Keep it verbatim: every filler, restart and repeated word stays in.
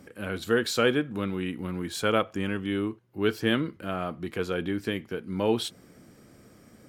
I was very excited when we when we set up the interview with him uh, because I do think that most